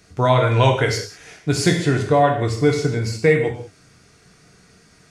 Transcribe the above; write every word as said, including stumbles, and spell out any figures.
Broad and Locust. The Sixers guard was listed in stable